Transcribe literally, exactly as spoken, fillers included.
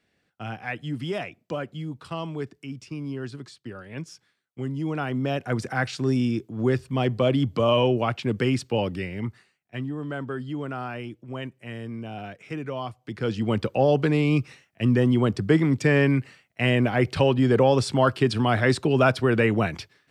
uh, at U V A, but you come with eighteen years of experience. When you and I met, I was actually with my buddy Bo watching a baseball game. And you remember you and I went and uh, hit it off because you went to Albany and then you went to Binghamton. And I told you that all the smart kids from my high school, that's where they went.